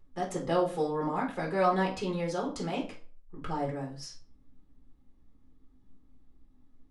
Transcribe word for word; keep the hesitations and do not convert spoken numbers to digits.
"That's a doleful remark for a girl nineteen years old to make," replied Rose.